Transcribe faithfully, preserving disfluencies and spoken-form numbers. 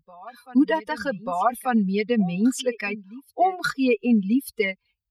hoe dat 'n gebaar van medemenslikheid, omgee en liefde